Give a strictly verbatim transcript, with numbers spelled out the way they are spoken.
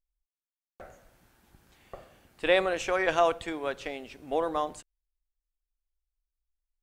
Today I'm going to show you how to uh, change motor mounts